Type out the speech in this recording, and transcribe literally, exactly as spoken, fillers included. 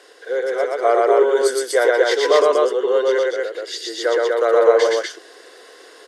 Evet, kargo lojistik yani yaşanmaz kullanacaklar. İşte cam kurtarma amaçlı.